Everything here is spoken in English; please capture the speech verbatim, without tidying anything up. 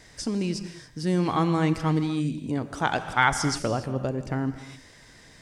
Some of these Zoom online comedy, you know, cl- classes, for lack of a better term,